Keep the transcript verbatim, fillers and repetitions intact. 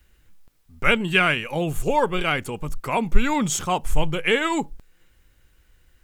Ben jij al voorbereid op het kampioenschap van de eeuw?